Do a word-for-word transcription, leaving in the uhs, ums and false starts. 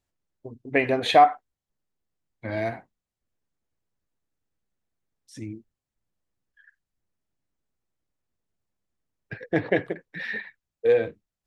Vendendo chá. É, sim. É.